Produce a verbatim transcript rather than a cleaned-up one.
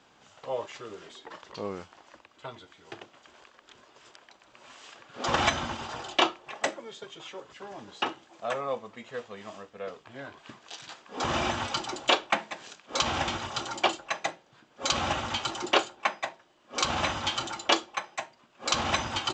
Oh, sure there is. Oh, yeah. Tons of fuel. How come there's such a short throw on this thing? I don't know, but be careful, you don't rip it out. Yeah.